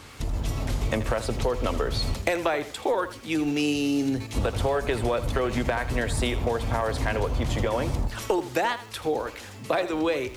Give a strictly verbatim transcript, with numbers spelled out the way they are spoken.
Impressive torque numbers. And by torque, you mean? The torque is what throws you back in your seat. Horsepower is kind of what keeps you going. Oh, that torque. By the way,